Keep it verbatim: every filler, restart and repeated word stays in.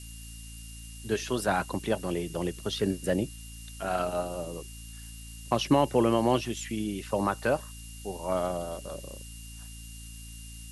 de choses à accomplir dans les, dans les prochaines années. Euh, franchement, pour le moment, je suis formateur pour, euh,